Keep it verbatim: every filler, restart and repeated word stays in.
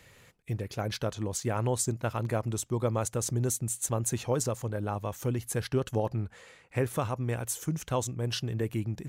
In der Kleinstadt Los Llanos sind nach Angaben des Bürgermeisters mindestens zwanzig Häuser von der Lava völlig zerstört worden. Helfer haben mehr als fünftausend Menschen in der Gegend